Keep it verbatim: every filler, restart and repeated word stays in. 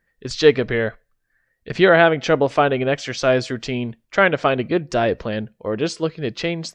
It's Jacob here. If you are having trouble finding an exercise routine, trying to find a good diet plan, or just looking to change